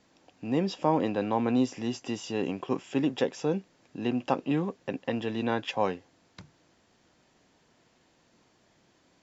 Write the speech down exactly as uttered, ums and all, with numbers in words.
Names found in The nominees' list This Year include Philip Jackson, Lui Tuck Yew and Angelina Choy